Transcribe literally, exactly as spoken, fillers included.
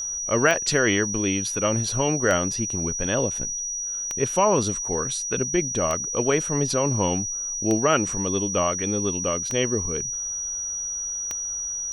A rat terrier believes that on his home grounds he can whip an elephant. It follows, of course, that a big dog, away from his own home, will run from a little dog in the little dog's neighborhood.